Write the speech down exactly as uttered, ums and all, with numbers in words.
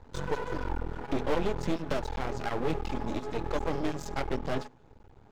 spoken. The only thing that has awakened is the government's appetite